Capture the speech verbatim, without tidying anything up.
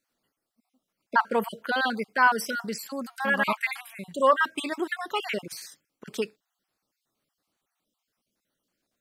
tá provocando e tal, isso é um absurdo, não, não, entrou na pilha do Renan Calheiros. Porque